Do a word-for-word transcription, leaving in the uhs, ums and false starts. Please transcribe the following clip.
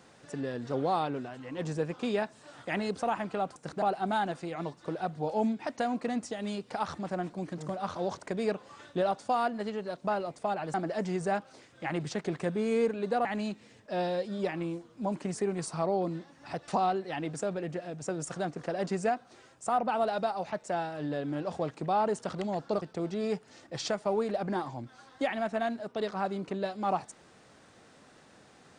الجوال ولا يعني اجهزه ذكيه، يعني بصراحه يمكن استخدام الامانه في عنق كل اب وام، حتى ممكن انت يعني كاخ مثلا ممكن تكون اخ او اخت كبير للاطفال، نتيجه اقبال الاطفال على استخدام الاجهزه يعني بشكل كبير لدرجه يعني آه يعني ممكن يصيرون يسهرون حتى اطفال يعني بسبب بسبب استخدام تلك الاجهزه. صار بعض الاباء او حتى من الاخوه الكبار يستخدمون الطرق التوجيه الشفوي لابنائهم، يعني مثلا الطريقه هذه يمكن ما راح